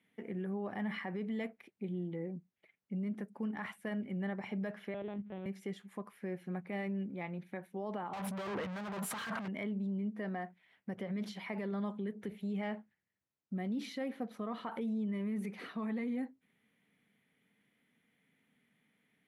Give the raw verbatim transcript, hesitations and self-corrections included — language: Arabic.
اللي هو أنا حابب لك ال إن أنت تكون أحسن، إن أنا باحبك فعلًا، فنفسي أشوفك في في مكان يعني ف في وضع أفضل، إن أنا بانصحك من قلبي إن أنت ما ما تعملش الحاجة اللي أنا غلطت فيها. مانيش شايفة بصراحة أي نماذج حواليّا